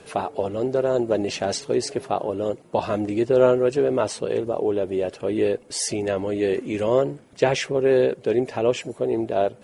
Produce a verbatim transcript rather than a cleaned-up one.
فعالان دارن و نشست‌هایی است که فعالان با همدیگه دارن راجع به مسائل و اولویت‌های سینمای ایران. جشنواره داریم تلاش می‌کنیم در